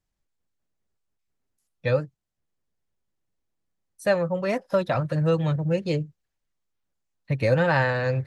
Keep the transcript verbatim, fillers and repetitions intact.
Kiểu sao mà không biết, tôi chọn Tình Hương mà không biết gì. Thì kiểu nó là